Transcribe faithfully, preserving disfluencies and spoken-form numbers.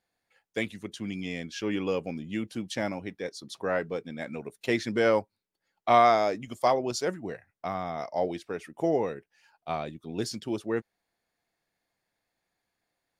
Thank you for tuning in. Show your love on the YouTube channel. Hit that subscribe button and that notification bell. Uh, you can follow us everywhere. Uh, always press record. Uh, you can listen to us wherever.